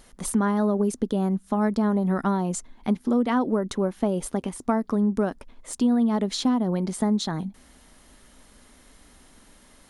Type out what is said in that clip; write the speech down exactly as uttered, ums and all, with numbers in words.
The smile always began far down in her eyes and flowed outward to her face like a sparkling brook stealing out of shadow into sunshine.